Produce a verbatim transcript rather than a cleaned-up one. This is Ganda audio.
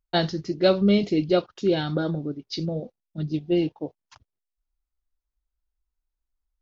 nti gavumenti ejja kutuyamba mu buli kimu mugiveeko.